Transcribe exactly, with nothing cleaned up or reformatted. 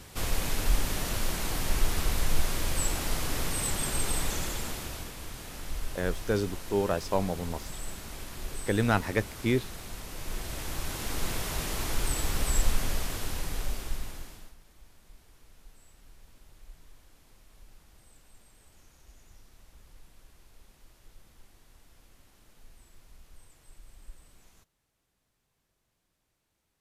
آآ أستاذ الدكتور عصام أبو النصر. اتكلمنا عن حاجات كتير